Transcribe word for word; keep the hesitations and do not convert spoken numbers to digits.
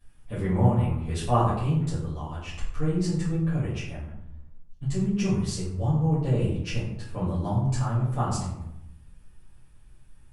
Every morning his father came to the lodge to praise and to encourage him, and to rejoice in one more day checked from the long time of fasting.